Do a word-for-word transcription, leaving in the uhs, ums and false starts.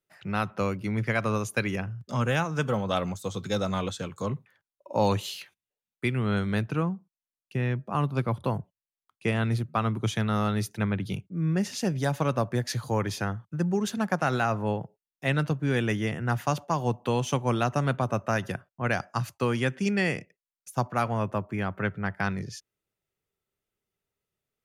Να το, κοιμήθηκα κατά τα αστέρια. Ωραία, δεν προμοτάρουμε ωστόσο την κατανάλωση αλκοόλ. Όχι. Πίνουμε με μέτρο και πάνω το δεκαοκτώ. Και αν είσαι πάνω από είκοσι ένα, αν είσαι στην Αμερική. Μέσα σε διάφορα τα οποία ξεχώρισα, δεν μπορούσα να καταλάβω ένα το οποίο έλεγε να φας παγωτό σοκολάτα με πατατάκια. Ωραία. Αυτό γιατί είναι στα πράγματα τα οποία πρέπει να κάνεις